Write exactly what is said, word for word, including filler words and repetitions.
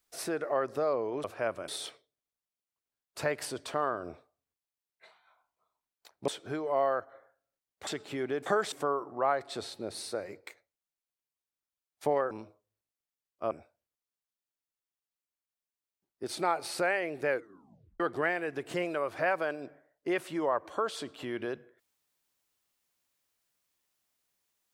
Blessed are those of heaven. Takes a turn. Who are persecuted for righteousness' sake. For um, it's not saying that you are granted the kingdom of heaven if you are persecuted.